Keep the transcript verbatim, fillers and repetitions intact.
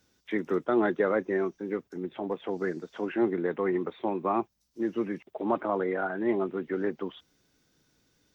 직도 땅아 제가 제가 저 정보 소비인데 소셜이 레도 임버 손자 니들이 고마탈이야 아니 가서 줄레도